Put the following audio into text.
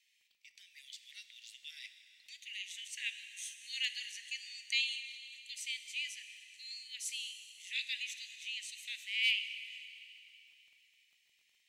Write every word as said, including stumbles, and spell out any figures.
e também aos moradores do bairro. Doutor Leite, você sabe, os moradores aqui não tem, não conscientiza como, assim, joga lixo todo dia, sofá velho.